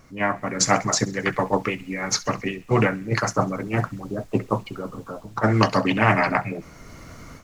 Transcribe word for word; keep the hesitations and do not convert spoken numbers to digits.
ya pada saat masih menjadi Tokopedia seperti itu, dan ini customer-nya kemudian TikTok juga bergabung, kan notabene anak-anak muda.